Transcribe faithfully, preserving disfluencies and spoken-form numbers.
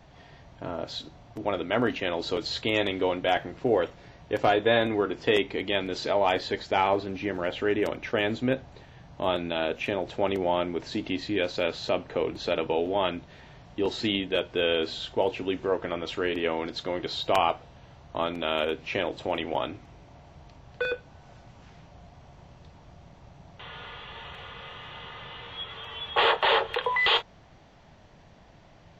uh, one of the memory channels, so it's scanning, going back and forth. If I then were to take, again, this L I six thousand G M R S radio and transmit on uh, channel twenty-one with C T C S S subcode set of oh one, you'll see that the squelch will be broken on this radio, and it's going to stop on uh, channel twenty-one.